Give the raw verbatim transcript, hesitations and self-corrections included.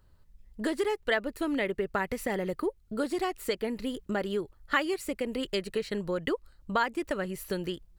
గుజరాత్ ప్రభుత్వం నడిపే పాఠశాలలకు గుజరాత్ సెకండరీ మరియు హయ్యర్ సెకండరీ ఎడ్యుకేషన్ బోర్డు బాధ్యత వహిస్తుంది.